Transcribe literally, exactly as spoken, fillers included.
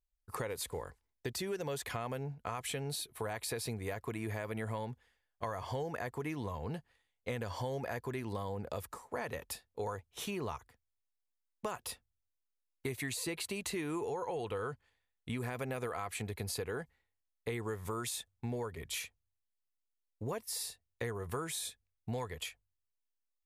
credit score. The two of the most common options for accessing the equity you have in your home are a home equity loan and a home equity loan of credit, or H E L O C. But if you're sixty-two or older, you have another option to consider, a reverse mortgage. What's a reverse mortgage?